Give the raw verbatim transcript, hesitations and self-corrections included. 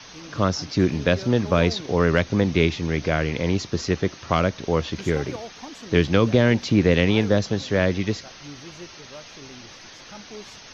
constitute investment advice or a recommendation regarding any specific product or security. There is no guarantee that any investment strategy dis-